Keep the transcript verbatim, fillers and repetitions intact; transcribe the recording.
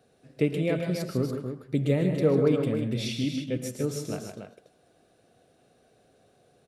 taking up his crook, began to awaken the sheep that still slept.